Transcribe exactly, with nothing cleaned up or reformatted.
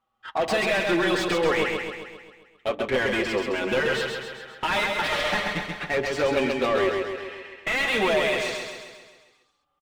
I'll tell you guys the real story of the Paradisals, man. There's, I, I have so many stories. Anyways,